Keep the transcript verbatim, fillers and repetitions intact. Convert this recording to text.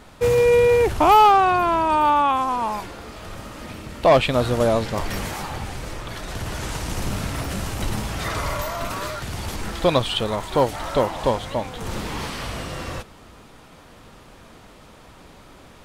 To się nazywa jazda. Kto nas strzela? Kto? Kto? Kto? Skąd?